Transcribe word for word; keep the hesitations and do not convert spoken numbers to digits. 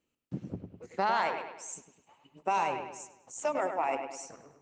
Vibes. Vibes. Summer vibes.